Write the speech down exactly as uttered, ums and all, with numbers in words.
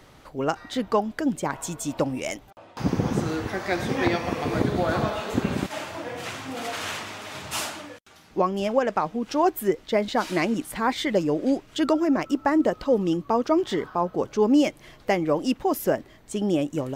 图了，志工更加积极动员。是看看顺便要帮忙就过来了。往年为了保护桌子沾上难以擦拭的油污，志工会买一般的透明包装纸包裹桌面，但容易破损。今年有了